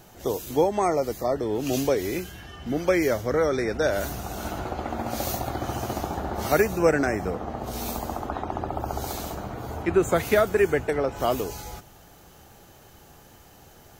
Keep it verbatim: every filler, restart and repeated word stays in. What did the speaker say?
ಗೋಮಾಳದ ಕಾಡು ಮುಂಬೈ ಮುಂಬಯಿಯ ಹೊರವಲಯದ ಹರಿದ್ವರ್ಣ ಇದು ಇದು ಸಹ್ಯಾದ್ರಿ ಬೆಟ್ಟಗಳ ಸಾಲು.